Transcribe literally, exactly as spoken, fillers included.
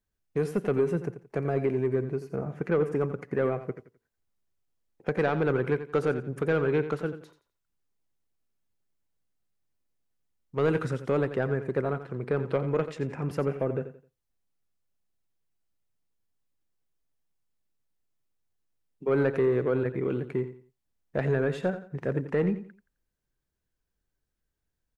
يا اسطى طب يا اسطى انت بتتكلم معايا ليه بجد يا اسطى؟ على فكره وقفت جنبك كتير قوي على فكره. فاكر يا عم لما رجليك اتكسرت؟ فاكر لما رجليك اتكسرت؟ ما انا اللي كسرتها لك يا عم، في كده انا اكتر من كده؟ ما تروح ما رحتش الامتحان بسبب الحوار ده. بقول لك ايه بقول لك ايه بقول لك ايه احنا يا باشا نتقابل تاني.